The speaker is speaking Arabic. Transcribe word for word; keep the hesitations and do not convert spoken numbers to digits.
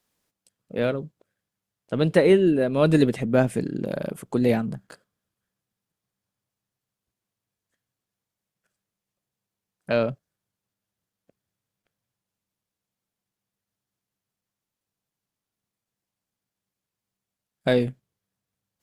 يا رب. طب انت ايه المواد اللي بتحبها في ال... في الكلية عندك؟ اه. ايوه.